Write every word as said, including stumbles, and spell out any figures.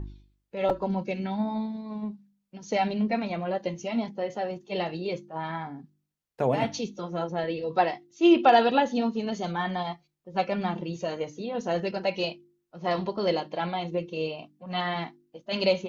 pero como que no, no sé, a mí nunca me llamó la atención y hasta esa vez que la vi está, Está está buena. chistosa, o sea, digo, para, sí, para verla así un fin de semana, te sacan unas risas y así, o sea, haz de cuenta que, o sea, un poco de la trama es de que una está en Grecia